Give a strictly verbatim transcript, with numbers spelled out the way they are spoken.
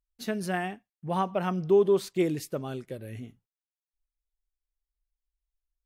हैं वहां पर हम दो दो स्केल इस्तेमाल कर रहे हैं।